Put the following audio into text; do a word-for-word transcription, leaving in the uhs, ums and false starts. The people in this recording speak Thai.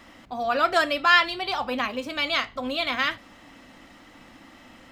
โอ้โหแล้วเดินในบ้านนี่ไม่ได้ออกไปไหนเลยใช่ไหมเนี่ยตรงนี้นะฮะ